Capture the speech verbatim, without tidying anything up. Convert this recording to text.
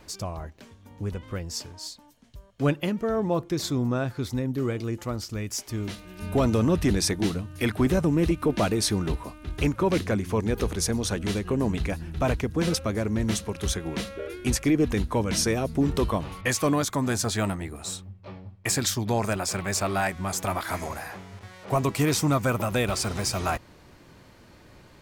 start with a princess. When Emperor Moctezuma, whose name directly translates to Cuando no tienes seguro, el cuidado médico parece un lujo. En Cover California te ofrecemos ayuda económica para que puedas pagar menos por tu seguro. Inscríbete en cover c a punto com. Esto no es condensación, amigos. Es el sudor de la cerveza light más trabajadora. Cuando quieres una verdadera cerveza light.